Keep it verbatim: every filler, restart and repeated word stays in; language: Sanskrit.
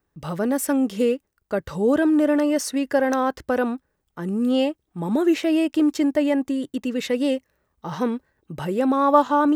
भवनसङ्घे कठोरं निर्णयस्वीकरणात् परम् अन्ये मम विषये किं चिन्तयन्ति इति विषये अहं भयमावहामि।